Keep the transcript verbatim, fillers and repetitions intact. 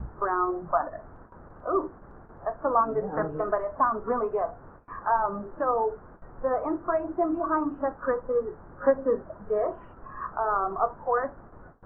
brown butter. Ooh, that's a long description, but it sounds really good. Um, so the inspiration behind Chef Chris's, Chris's dish, um, of course,